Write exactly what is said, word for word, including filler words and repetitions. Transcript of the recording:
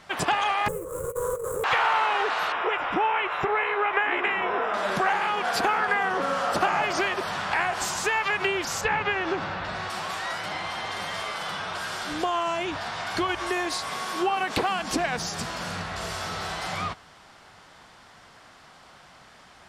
Go! With point three remaining, Brown Turner ties it at seventy-seven. My goodness, what a contest!